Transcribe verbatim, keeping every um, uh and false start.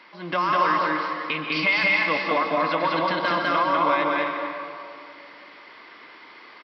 dollars in cash so far because I wasn't ten thousand dollars away.